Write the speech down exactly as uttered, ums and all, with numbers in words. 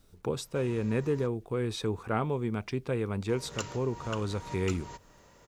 postaje nedjelja u kojoj se u hramovima čita evanđelska poruka o Zaheju.